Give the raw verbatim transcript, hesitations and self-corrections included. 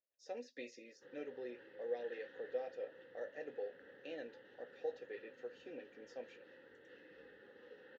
Some species, notably Aralia cordata, are edible and are cultivated for human consumption.